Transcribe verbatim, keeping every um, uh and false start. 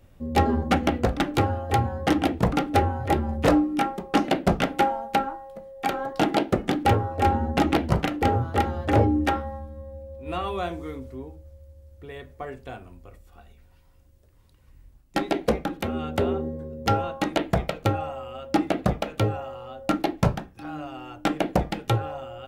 Now I am going to play palta number five.